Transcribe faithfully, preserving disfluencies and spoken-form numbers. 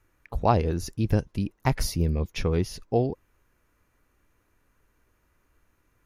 requires either the axiom of choice or